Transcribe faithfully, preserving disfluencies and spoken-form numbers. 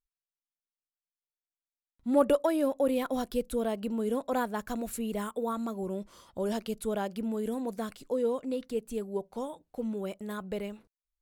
Mundu uyu uria uhakitwo rangi muiro urathaka mubira wa maguru. Uri uhakitwo rangi muiro, muthaki uyu ni ikitie guoko kumwe na mbere.